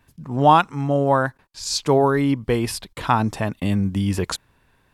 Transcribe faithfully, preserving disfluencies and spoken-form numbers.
want more story-based content in these experiences.